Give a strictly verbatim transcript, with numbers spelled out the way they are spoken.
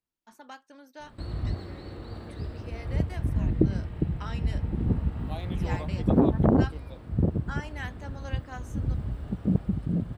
Aslında baktığımızda Türkiye'de de farklı, aynı Aynı yerde coğrafyada farklı yaşamakta. kültürde. Aynen, tam olarak aslında